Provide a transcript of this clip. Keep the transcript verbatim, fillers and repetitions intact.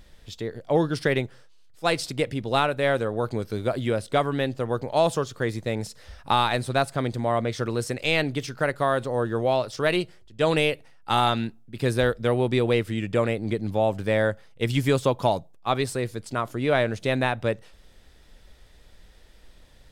just orchestrating flights to get people out of there. They're working with the U S government. They're working all sorts of crazy things. Uh, and so that's coming tomorrow. Make sure to listen and get your credit cards or your wallets ready to donate um, because there there will be a way for you to donate and get involved there if you feel so called. Obviously, if it's not for you, I understand that, but